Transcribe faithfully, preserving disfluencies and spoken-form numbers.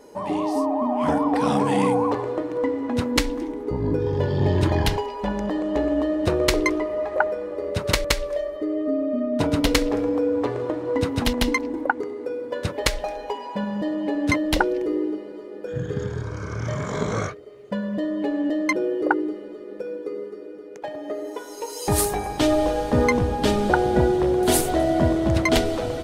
Peace are coming.